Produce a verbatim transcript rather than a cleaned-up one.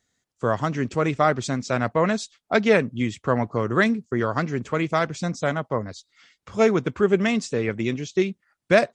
for one hundred twenty-five percent sign-up bonus. Again, use promo code RING for your one hundred twenty-five percent sign-up bonus. Play with the proven mainstay of the industry, Bet